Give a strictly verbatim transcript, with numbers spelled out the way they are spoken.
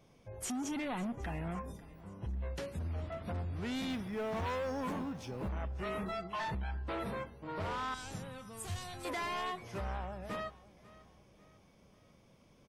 진실을 아니까요. 사랑합니다.